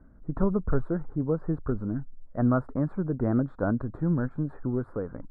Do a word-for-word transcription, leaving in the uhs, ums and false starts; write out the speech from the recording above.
He told the purser he was his prisoner, and must answer the damage done to two merchants who were slaving.